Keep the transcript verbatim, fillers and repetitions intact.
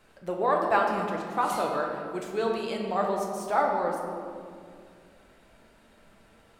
The War of the Bounty Hunters crossover, which will be in Marvel's Star Wars